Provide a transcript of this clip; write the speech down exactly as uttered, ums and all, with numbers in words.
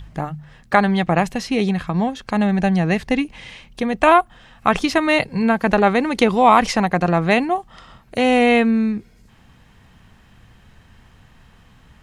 Κάναμε μια παράσταση, έγινε χαμός, κάναμε μετά μια δεύτερη και μετά αρχίσαμε να καταλαβαίνουμε και εγώ άρχισα να καταλαβαίνω ε,